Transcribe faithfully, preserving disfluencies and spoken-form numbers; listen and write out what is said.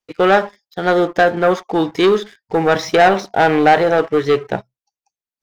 s'han adoptat nous cultius comercials en l'àrea del projecte.